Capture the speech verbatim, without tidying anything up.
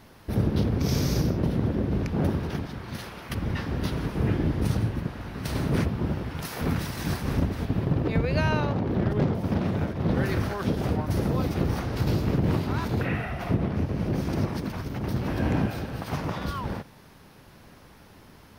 Here we go. Here we go. Ready for storm.